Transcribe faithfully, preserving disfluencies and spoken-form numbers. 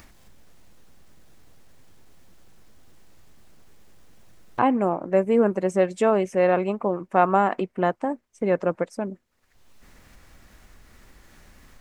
Ah, no, les digo, entre ser yo y ser alguien con fama y plata, sería otra persona.